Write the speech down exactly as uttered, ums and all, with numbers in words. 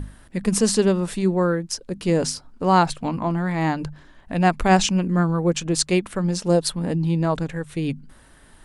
It consisted of a few words, a kiss, the last one, on her hand, and that passionate murmur which had escaped from his lips when he knelt at her feet.